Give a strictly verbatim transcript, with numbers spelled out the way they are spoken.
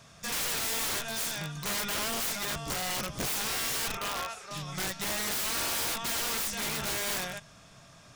گناه پر پر مگه یادت میره